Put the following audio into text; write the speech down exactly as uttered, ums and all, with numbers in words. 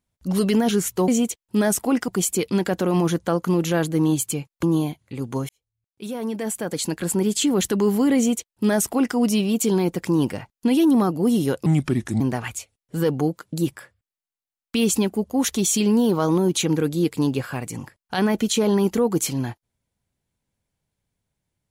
Глубина жестокости, насколько кости, на которую может толкнуть жажда мести, не любовь. Я недостаточно красноречива, чтобы выразить, насколько удивительна эта книга, но я не могу ее не порекомендовать. The Book Geek. Песня кукушки сильнее волнует, чем другие книги Хардинг. Она печальна и трогательна,